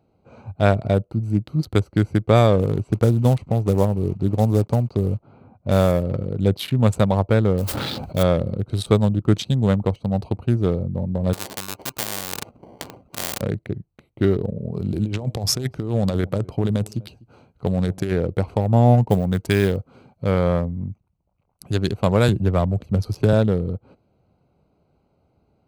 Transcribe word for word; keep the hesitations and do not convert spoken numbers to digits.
à à toutes et tous parce que c'est pas, heu, c'est pas évident je pense d'avoir de de grandes attentes, heu heu, là-dessus. Moi ça me rappelle, heu heu, que ce soit dans du coaching ou même quand j'étais en entreprise, heu, dans dans la heu, que qu'on les les gens pensaient qu'on n'avait pas de problématique. Comme on était, heu, performant, comme on était, heu, hem, il y avait enfin voilà, il y avait un bon climat social, heu